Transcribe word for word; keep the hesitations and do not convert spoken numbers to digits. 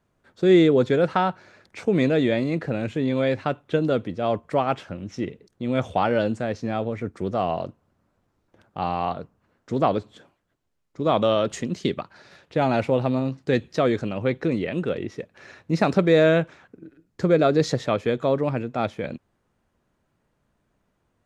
所以我觉得他出名的原因可能是因为他真的比较抓成绩，因为华人在新加坡是主导啊、呃、主导的主导的群体吧，这样来说他们对教育可能会更严格一些。你想特别特别了解小小学、高中还是大学？